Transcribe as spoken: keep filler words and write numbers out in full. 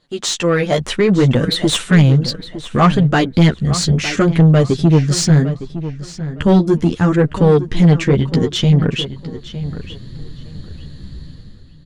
Each story had three windows whose frames, rotted by dampness and shrunken by the heat of the sun, told that the outer cold penetrated to the chambers.